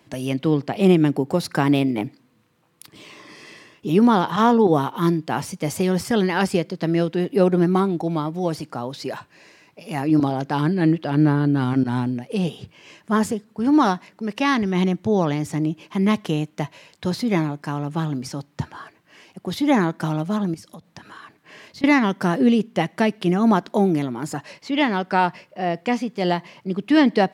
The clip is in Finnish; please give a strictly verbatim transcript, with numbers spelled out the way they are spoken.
tulta enemmän kuin koskaan ennen. Ja Jumala haluaa antaa sitä. Se ei ole sellainen asia, jota me joudumme mankumaan vuosikausia. Ja Jumalalta anna nyt, anna, anna, anna, anna. Ei. Vaan se, kun Jumala, kun me käännymme hänen puoleensa, niin hän näkee, että tuo sydän alkaa olla valmis ottamaan. Ja kun sydän alkaa olla valmis ottamaan, sydän alkaa ylittää kaikki ne omat ongelmansa. Sydän alkaa äh, käsitellä, niin kuin työntyä